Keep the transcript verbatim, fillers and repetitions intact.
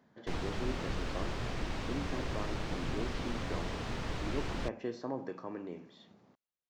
Such a carefully present song, Din Tat Rat and Yo Chee Kiong, we hope to capture some of the common names.